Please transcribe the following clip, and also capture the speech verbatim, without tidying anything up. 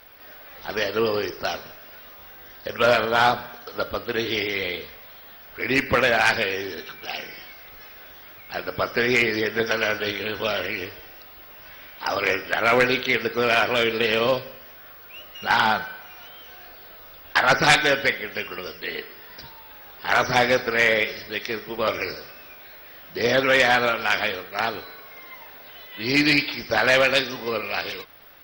அதை அனுபவித்தான் என்பதெல்லாம் இந்த பத்திரிகையை வெளிப்படையாக எழுதியிருக்கிறார்கள். அந்த பத்திரிகை என்ன நினைப்பார்கள், அவர்கள் நடவடிக்கை எடுக்கிறார்களோ இல்லையோ, நான் அரசாங்கத்தை கேட்டுக் கொடுத்தேன். அரசாங்கத்திலே இன்றைக்கு இருப்பவர்கள் நேர்மையாளர்களாக இருந்தால் நீதிக்கு தலைவணங்குபவர்களாக